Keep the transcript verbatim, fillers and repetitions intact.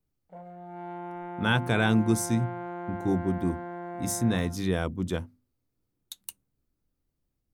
n'akara ngosi nke obodo isi Naịjirịa Abuja.